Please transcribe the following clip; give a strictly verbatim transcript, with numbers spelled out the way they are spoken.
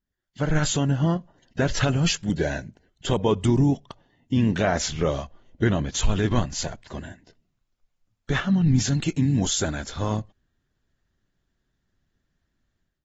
و رسانه ها در تلاش بودند تا با دروغ این قتل را به نام طالبان ثبت کنند. به همان میزان که این مستندها